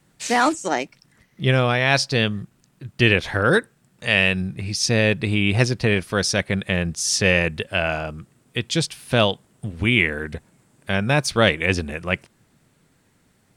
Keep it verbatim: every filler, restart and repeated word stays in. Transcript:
Sounds like. You know, I asked him, did it hurt? And he said, he hesitated for a second and said, um, it just felt weird. And that's right, isn't it? Like,